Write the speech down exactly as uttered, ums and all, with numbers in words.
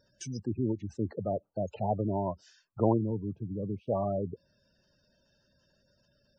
I'd like to hear what you think about uh, Kavanaugh going over to the other side.